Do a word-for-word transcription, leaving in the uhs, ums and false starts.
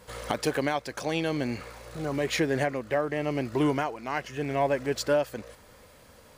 I took them out to clean them and, you know, make sure they didn't have no dirt in them, and blew them out with nitrogen and all that good stuff. And